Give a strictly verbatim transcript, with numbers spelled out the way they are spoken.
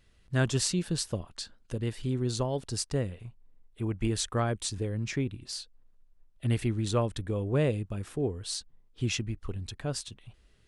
Now Josephus thought that if he resolved to stay, it would be ascribed to their entreaties, and if he resolved to go away by force, he should be put into custody.